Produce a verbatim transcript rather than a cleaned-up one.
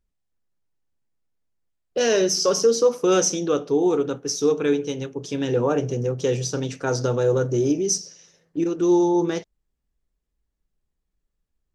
É, só se eu sou fã, assim, do ator ou da pessoa para eu entender um pouquinho melhor, entendeu? Que é justamente o caso da Viola Davis e o do Matt.